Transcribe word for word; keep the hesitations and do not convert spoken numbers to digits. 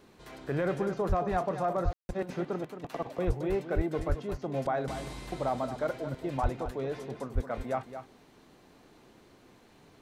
Delhi police और साथ ही यहाँ पर साइबर क्षेत्र में खोए हुए करीब पच्चीस मोबाइल को बरामद कर उनके मालिकों को सुपुर्द कर दिया।